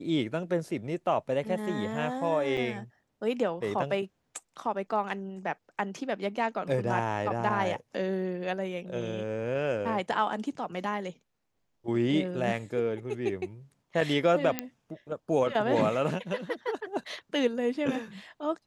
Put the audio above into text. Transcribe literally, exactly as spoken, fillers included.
อีกตั้งเป็นสิบนี่ตอบไปได้อ่แค่สี่ห้าาข้อเองเฮ้ยเดี๋ยวเหลืออกตั้งขอไปขอไปกองอันแบบอันที่แบบยากๆก่อนเออได้คุณบาสตอบได้ได้อ่ะเอออะไรอย่างเอนี้อใช่จะเอาอันที่ตอบไม่ได้เลยอุ๊ยเอแรงอ เกินคุณบิ๋มแค่นี้ก็เอแบบอปปวดเผื่อไม่ หัวแล้วนะ ตื่นเลยใช่ไหมโอเค